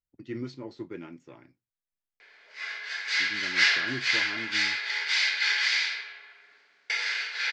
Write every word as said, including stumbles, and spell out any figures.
Und die müssen auch so benannt sein. Die sind dann jetzt gar nicht vorhanden.